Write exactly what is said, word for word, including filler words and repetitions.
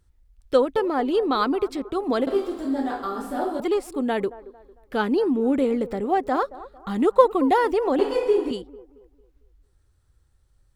తోటమాలి మామిడి చెట్టు మొలకెత్తుతుందన్న ఆశ వదిలేసుకున్నాడు, కానీ మూడేళ్ళ తరువాత అనుకోకుండా అది మొలకెత్తింది.